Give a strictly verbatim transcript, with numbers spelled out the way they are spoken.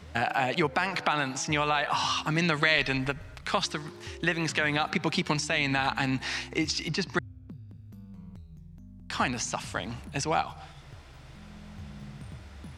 uh, uh, your bank balance and you're like, oh, I'm in the red and the cost of living is going up. People keep on saying that, and it's, it just brings kind of suffering as well.